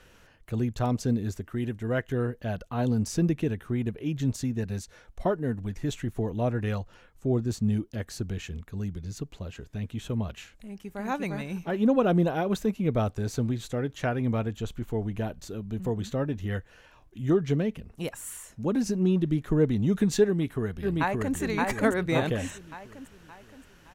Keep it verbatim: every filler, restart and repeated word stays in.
Khalib Thompson is the creative director at Island Syndicate, a creative agency that has partnered with History Fort Lauderdale for this new exhibition. Khalib, it is a pleasure. Thank you so much. Thank you for Thank having you for me. Uh, you know what? I mean, I was thinking about this, and we started chatting about it just before we got uh, before mm-hmm. we started here. You're Jamaican. Yes. What does it mean to be Caribbean? You consider me Caribbean. Me I Caribbean. consider you I Caribbean. Okay. I consider